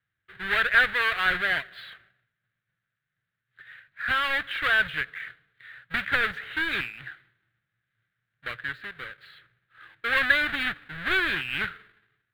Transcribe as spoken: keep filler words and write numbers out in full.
whatever I want. How tragic, because he, buckle your seatbelts, or maybe we,